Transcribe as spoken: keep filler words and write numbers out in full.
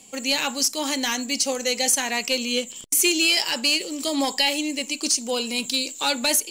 छोड़ दिया, अब उसको हनान भी छोड़ देगा सारा के लिए, इसीलिए अबीर उनको मौका ही नहीं देती कुछ बोलने की और बस